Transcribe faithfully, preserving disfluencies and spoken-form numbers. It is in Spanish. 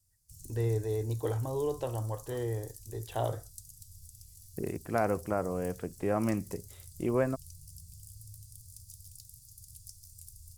de, de Nicolás Maduro tras la muerte de, de Chávez. Sí, claro, claro, efectivamente. Y bueno,